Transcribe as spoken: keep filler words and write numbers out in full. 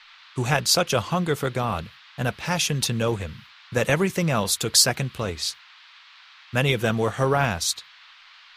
who had such a hunger for God and a passion to know Him that everything else took second place. Many of them were harassed,